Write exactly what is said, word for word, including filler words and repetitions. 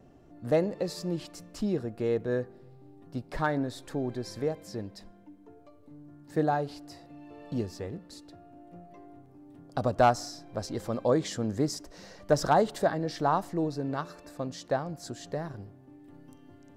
wenn es nicht Tiere gäbe, die keines Todes wert sind. Vielleicht ihr selbst? Aber das, was ihr von euch schon wisst, das reicht für eine schlaflose Nacht von Stern zu Stern.